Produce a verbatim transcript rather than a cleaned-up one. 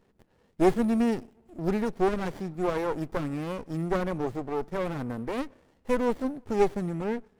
예수님이 우리를 구원하시기 위하여 이 땅에 인간의 모습으로 태어났는데 헤롯은 그 예수님을